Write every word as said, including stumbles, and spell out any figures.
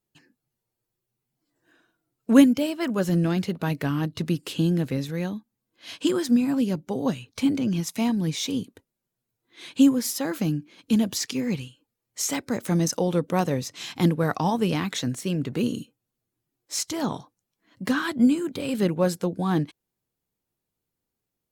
When David was anointed by God to be king of Israel, he was merely a boy tending his family's sheep. He was serving in obscurity, separate from his older brothers and where all the action seemed to be. Still, God knew David was the one